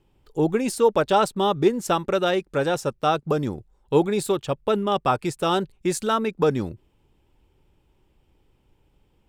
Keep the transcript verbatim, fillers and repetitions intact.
ઓગણીસસો પચાસમાં બિનસાંપ્રદાયિક પ્રજાસત્તાક બન્યું, ઓગણીસસો છપ્પનમાં પાકિસ્તાન ઇસ્લામિક બન્યું.